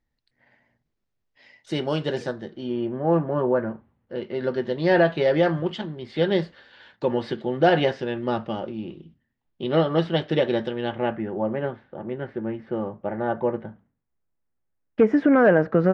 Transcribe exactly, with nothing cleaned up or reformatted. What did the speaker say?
Sí, muy interesante y muy, muy bueno. Eh, eh, lo que tenía era que había muchas misiones como secundarias en el mapa y, y no, no es una historia que la terminas rápido, o al menos a mí no se me hizo para nada corta. Que esa es una de las cosas